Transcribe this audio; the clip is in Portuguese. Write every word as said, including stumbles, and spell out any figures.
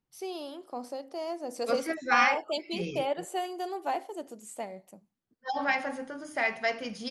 Sim, com certeza. Se você Você estudar vai o tempo inteiro, você ainda não vai fazer tudo certo. não vai fazer tudo certo, vai ter dia